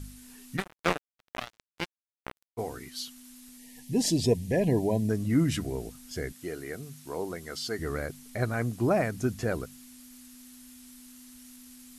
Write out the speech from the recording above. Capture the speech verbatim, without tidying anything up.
You know stories. This is a better one than usual, said Gillian, rolling a cigarette, and I'm glad to tell it.